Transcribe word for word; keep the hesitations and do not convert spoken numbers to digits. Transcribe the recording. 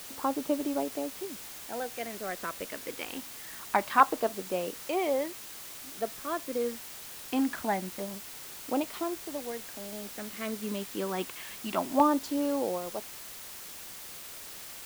positivity right there too. Now let's get into our topic of the day. Our topic of the day is the positive in cleansing. When it comes to the word cleaning, sometimes you may feel like you don't want to, or what's